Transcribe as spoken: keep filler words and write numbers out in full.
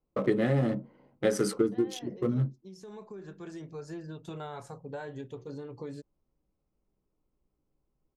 né? Essas coisas do É, tipo, né? e isso é uma coisa, por exemplo, às vezes eu tô na faculdade, eu tô fazendo coisas